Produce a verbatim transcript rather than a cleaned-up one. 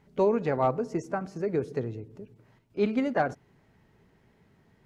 Doğru cevabı sistem size gösterecektir. İlgili ders